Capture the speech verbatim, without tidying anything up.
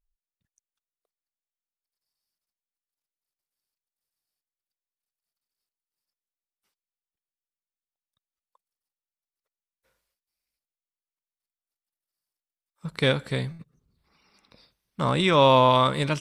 Ok, ok. No, io in realtà